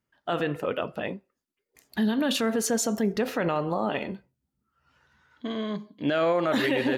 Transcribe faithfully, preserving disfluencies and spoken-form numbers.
of info dumping. And I'm not sure if it says something different online. Mm, no, not really.